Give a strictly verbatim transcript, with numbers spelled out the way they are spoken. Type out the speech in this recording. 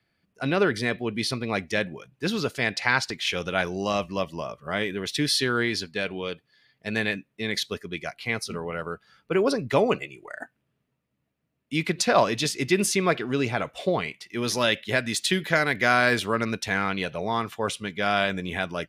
another example would be something like Deadwood. This was a fantastic show that I loved, loved, loved, right? There was two series of Deadwood, and then it inexplicably got canceled or whatever, but it wasn't going anywhere. You could tell it just, it didn't seem like it really had a point. It was like you had these two kind of guys running the town. You had the law enforcement guy, and then you had like